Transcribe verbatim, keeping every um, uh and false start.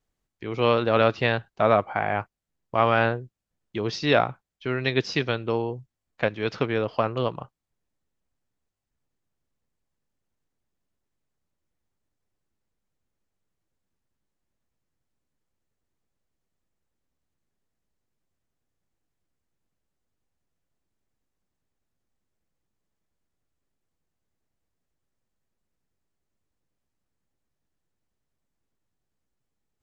比如说聊聊天、打打牌啊，玩玩游戏啊，就是那个气氛都感觉特别的欢乐嘛。